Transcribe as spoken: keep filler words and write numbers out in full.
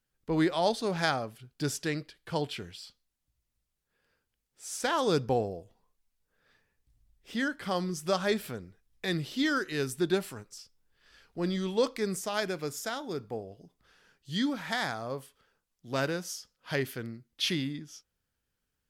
but we also have distinct cultures. Salad bowl. Here comes the hyphen, and here is the difference. When you look inside of a salad bowl, you have lettuce hyphen cheese,